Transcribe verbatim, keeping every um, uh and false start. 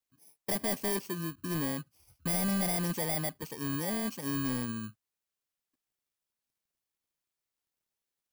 Professor sa U P, no? Maraming maraming salamat po sa inyo, sa inyong